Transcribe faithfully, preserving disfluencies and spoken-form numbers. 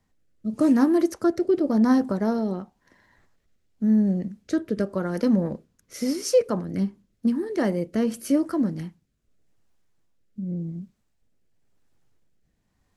わかんない。あんまり使ったことがないから、うん、ちょっとだから、でも、涼しいかもね。日本では絶対必要かもね。うん。